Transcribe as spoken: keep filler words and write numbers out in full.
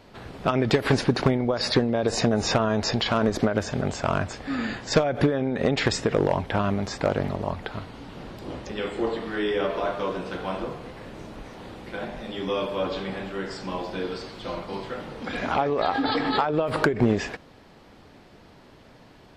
on the difference between Western medicine and science and Chinese medicine and science. So I've been interested a long time and studying a long time. And you're a fourth degree uh, black belt in Taekwondo? Okay. And you love uh, Jimi Hendrix, Miles Davis, John Coltrane? I, I love good music.